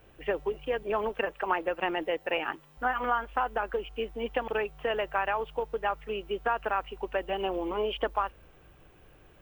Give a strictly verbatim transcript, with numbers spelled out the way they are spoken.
execuție, eu nu cred că mai devreme de trei ani. Noi am lansat, dacă știți, niște proiectele care au scopul de a fluidiza traficul pe D N unu, niște pas